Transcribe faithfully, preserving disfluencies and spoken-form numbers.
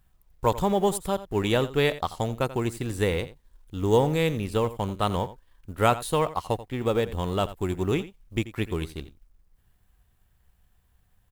প্ৰথম অৱস্থাত পৰিয়ালটোৱে আশংকা কৰিছিল যে লুৱঙে নিজৰ সন্তানক ড্ৰাগছৰ আসক্তিৰ বাবে ধন লাভ কৰিবলৈ বিক্ৰী কৰিছিল।